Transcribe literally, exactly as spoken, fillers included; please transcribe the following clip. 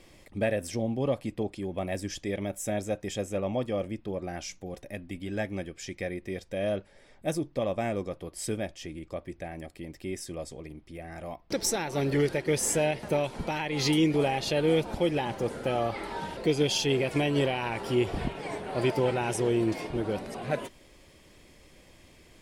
Berec Zsombor, aki Tokióban ezüstérmet szerzett, és ezzel a magyar vitorlássport eddigi legnagyobb sikerét érte el, ezúttal a válogatott szövetségi kapitányaként készül az olimpiára. Több százan gyűltek össze a párizsi indulás előtt. Hogy látott te a közösséget, mennyire áll ki a vitorlázóink mögött? Hát